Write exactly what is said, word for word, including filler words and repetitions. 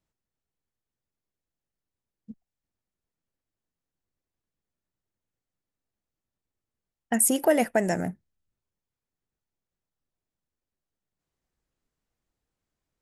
Así, ¿cuál es? Cuéntame.